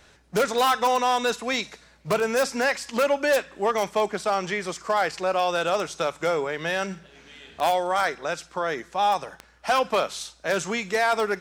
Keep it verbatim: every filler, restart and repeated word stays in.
There's a lot going on this week, but in this next little bit, we're going to focus on Jesus Christ. Let all that other stuff go. Amen? Amen. All right, let's pray. Father, help us as we gather together.